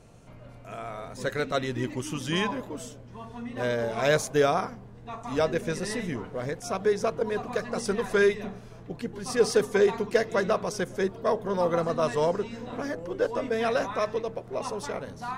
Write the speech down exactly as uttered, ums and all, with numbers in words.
a Secretaria de Recursos Hídricos, é, a S D A e a Defesa Civil, para a gente saber exatamente o que é que está sendo feito, o que precisa ser feito, o que é que vai dar para ser feito, qual é o cronograma das obras, para a gente poder também alertar toda a população cearense.